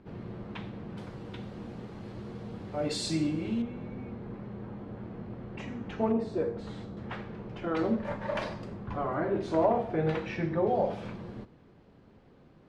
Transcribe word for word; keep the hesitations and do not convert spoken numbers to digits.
I see two twenty-six. Turn them. Alright, it's off and it should go off.